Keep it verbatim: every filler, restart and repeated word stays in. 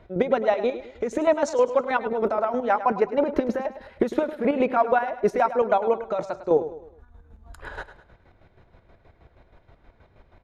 भी बन जाएगी, इसीलिए मैं शॉर्टकट में आपको बता रहा हूं। यहाँ पर जितने भी थीम्स है इस पे फ्री लिखा हुआ है, इसे आप लोग डाउनलोड कर सकते हो।